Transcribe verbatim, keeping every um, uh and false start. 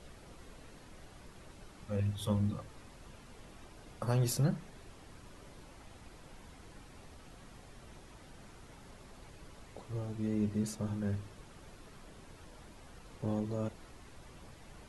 Ay, sonunda. Hangisini? Kurabiye yediği sahne. Vallahi